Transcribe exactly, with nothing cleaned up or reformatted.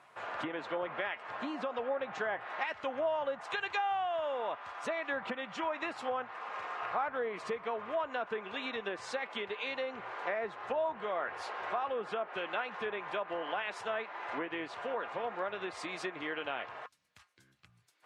Kim is going back. He's on the warning track. At the wall. It's going to go! Xander can enjoy this one. Padres take a one nothing lead in the second inning as Bogaerts follows up the ninth inning double last night with his fourth home run of the season here tonight.